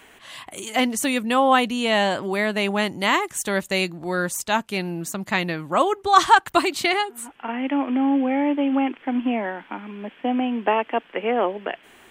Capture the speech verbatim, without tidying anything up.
And so you have no idea where they went next, or if they were stuck in some kind of roadblock by chance? I don't know where they went from here. I'm assuming back up the hill, but